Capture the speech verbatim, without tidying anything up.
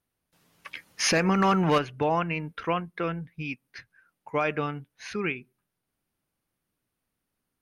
Simonon was born in Thornton Heath, Croydon, Surrey.